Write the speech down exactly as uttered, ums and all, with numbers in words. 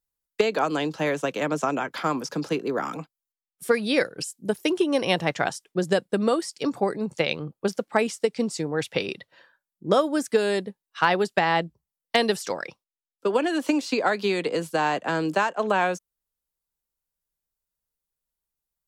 big online players like Amazon dot com was completely wrong. For years, the thinking in antitrust was that the most important thing was the price that consumers paid. Low was good, high was bad, end of story. But one of the things she argued is that um, that allows